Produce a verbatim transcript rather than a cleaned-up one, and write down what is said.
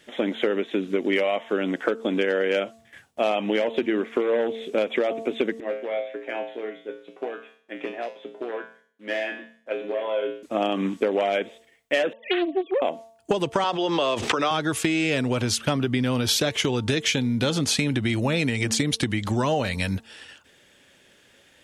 counseling services that we offer in the Kirkland area. Um, we also do referrals uh, throughout the Pacific Northwest for counselors that support and can help support men as well as um, their wives as as well. Well, the problem of pornography and what has come to be known as sexual addiction doesn't seem to be waning. It seems to be growing. And